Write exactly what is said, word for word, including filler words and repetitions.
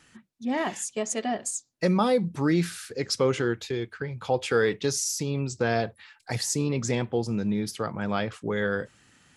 Yes, yes, it is. In my brief exposure to Korean culture, it just seems that I've seen examples in the news throughout my life where